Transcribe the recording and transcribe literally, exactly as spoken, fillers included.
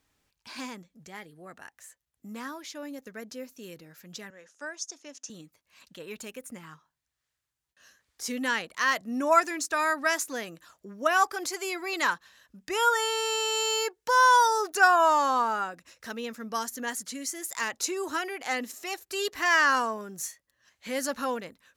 And Daddy Warbucks. Now showing at the Red Deer Theater from January first to fifteenth. Get your tickets now. Tonight at Northern Star Wrestling, welcome to the arena, Billy Bulldog, coming in from Boston, Massachusetts at two hundred fifty pounds. His opponent,